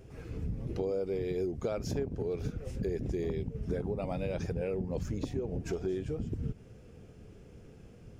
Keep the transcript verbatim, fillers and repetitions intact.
poder eh, educarse, poder este, de alguna manera generar un oficio, muchos de ellos.